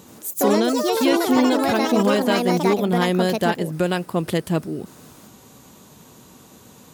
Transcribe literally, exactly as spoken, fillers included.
Zonen, Kirchen, Krankenhäuser, Seniorenheime, da ist Böllern komplett tabu.